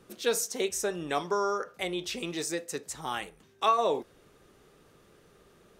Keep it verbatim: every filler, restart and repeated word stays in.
just takes a number and he changes it to time. Oh.